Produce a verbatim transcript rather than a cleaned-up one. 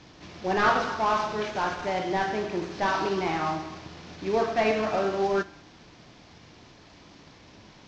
When I was prosperous, I said, nothing can stop me now. Your favor, O Lord,